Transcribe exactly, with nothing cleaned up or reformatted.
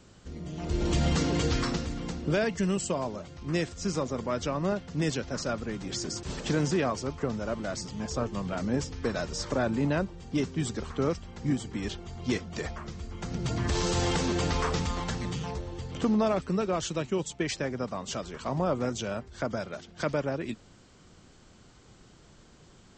Və günün sualı: neftsiz Azərbaycanı necə təsəvvür edirsiniz? Fikrinizi yazıb göndərə bilərsiniz. Mesaj nömrəmiz belədir: sıfır əlli ilə yeddi yüz qırx dörd yüz bir yeddi. Bütün bunlar haqqında qarşıdakı otuz beş dəqiqədə danışacağıq. Amma əvvəlcə xəbərlər. Xəbərləri